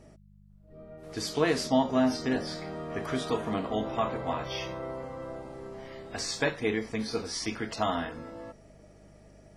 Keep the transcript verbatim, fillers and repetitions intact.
Display a small glass disc, the crystal from an old pocket watch. A spectator thinks of a secret time.